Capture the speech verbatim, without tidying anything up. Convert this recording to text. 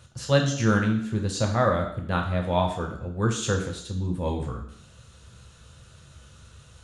A sledge journey through the Sahara could not have offered a worse surface to move over.